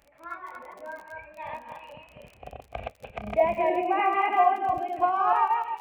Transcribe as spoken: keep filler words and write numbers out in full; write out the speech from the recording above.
Dad, can you buy my phone for me, Paul?